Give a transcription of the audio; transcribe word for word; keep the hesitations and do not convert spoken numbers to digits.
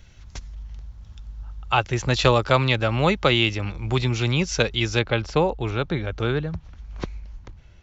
А ты сначала ко мне домой поедем, будем жениться и за кольцо уже приготовили.